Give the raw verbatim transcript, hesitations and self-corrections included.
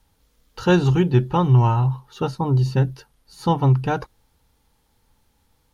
treize rue des Pins Noirs, soixante-dix-sept, cent vingt-quatre